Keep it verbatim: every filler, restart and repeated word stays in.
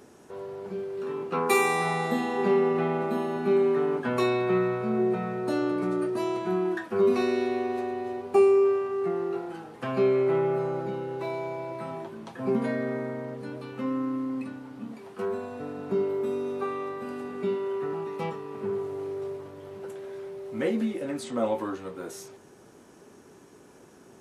Maybe an instrumental version of this.